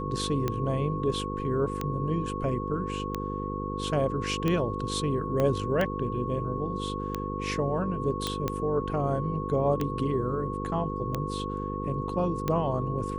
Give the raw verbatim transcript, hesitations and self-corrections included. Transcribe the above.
to see his name disappear from the newspapers. Sadder still to see it resurrected at intervals, shorn of its aforetime gaudy gear of compliments and clothed on with